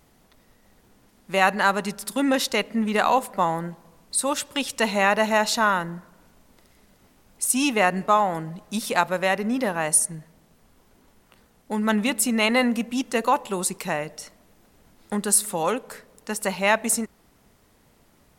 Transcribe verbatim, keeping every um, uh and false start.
werden aber die Trümmerstätten wieder aufbauen, so spricht der Herr, der Herrscher. Sie werden bauen, ich aber werde niederreißen. Und man wird sie nennen Gebiet der Gottlosigkeit und das Volk, das der Herr bis in